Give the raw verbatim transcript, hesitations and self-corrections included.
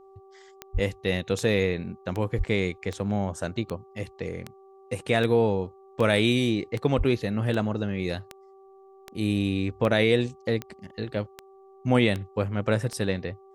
Este, entonces, tampoco es que, que somos santicos. Este, es que algo por ahí, es como tú dices, no es el amor de mi vida. Y por ahí el, el, el, muy bien, pues me parece excelente.